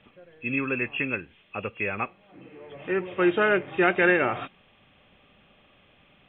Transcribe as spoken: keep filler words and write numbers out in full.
ഇനിയുള്ള ലക്ഷ്യങ്ങൾ അതൊക്കെയാണ്. पैसा क्या करेगा?